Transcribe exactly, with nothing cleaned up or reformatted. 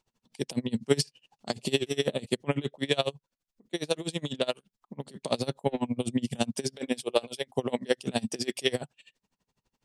que también pues hay que, hay que ponerle cuidado, porque es algo similar con lo que pasa con los migrantes venezolanos en Colombia, que la gente se queja